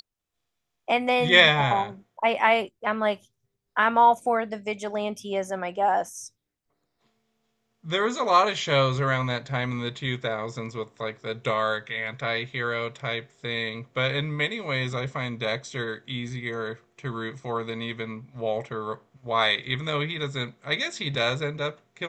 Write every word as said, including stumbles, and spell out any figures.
And then yeah, Yeah. I I I'm like I'm all for the vigilanteism, I guess. There was a lot of shows around that time in the two thousands with like the dark anti-hero type thing, but in many ways I find Dexter easier to root for than even Walter White, even though he doesn't, I guess he does end up